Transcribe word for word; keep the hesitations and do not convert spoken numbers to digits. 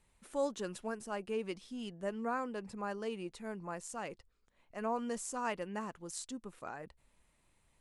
Fulgence, whence I gave it heed, then round unto my lady turned my sight, and on this side and that was stupefied.